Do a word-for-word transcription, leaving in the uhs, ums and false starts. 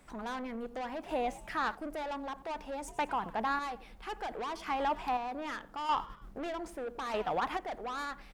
ของเราเนี่ยมีตัวให้เทสค่ะคุณเจลองรับตัวเทสไปก่อนก็ได้ถ้าเกิดว่าใช้แล้วแพ้เนี่ยก็ไม่ต้องซื้อไปแต่ว่าถ้าเกิดว่า